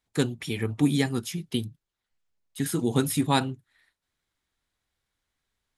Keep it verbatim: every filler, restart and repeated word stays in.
跟别人不一样的决定，就是我很喜欢